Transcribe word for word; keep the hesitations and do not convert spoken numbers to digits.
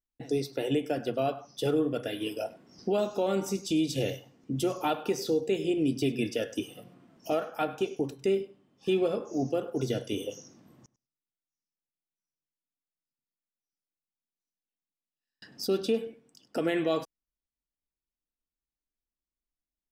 तो इस पहले का जवाब जरूर बताइएगा। वह कौन सी चीज़ है जो आपके सोते ही नीचे गिर जाती है और आपके उठते ही वह ऊपर उठ जाती है? सोचिए, कमेंट बॉक्स